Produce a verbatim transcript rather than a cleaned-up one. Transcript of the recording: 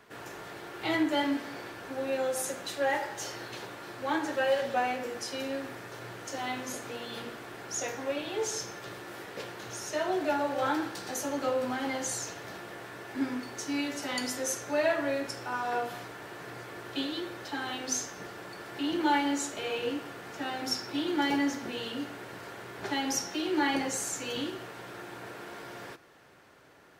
And then we'll subtract one divided by the two times the second radius. So we'll go one, so we'll go minus two times the square root of b times b minus a times b minus b times b minus c